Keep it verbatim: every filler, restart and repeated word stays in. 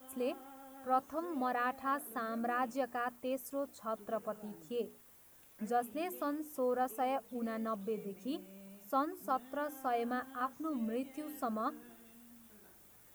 यसले प्रथम मराठा साम्राज्यका तेस्रो छत्रपति थिए, जसले सन् सोह्र सय उनानब्बेदेखि सन् सत्र सयमा आफ्नो मृत्युसम्म